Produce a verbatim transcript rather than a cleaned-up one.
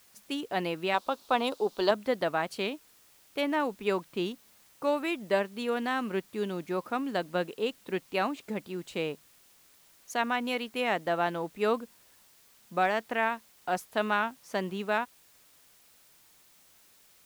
સસ્તી અને વ્યાપકપણે ઉપલબ્ધ દવા છે. તેના ઉપયોગથી કોવિડ દર્દીઓના મૃત્યુનું જોખમ લગભગ એક તૃતીયાંશ ઘટ્યું છે. સામાન્ય રીતે આ દવાનો ઉપયોગ બળતરા, અસ્થમા, સંધિવા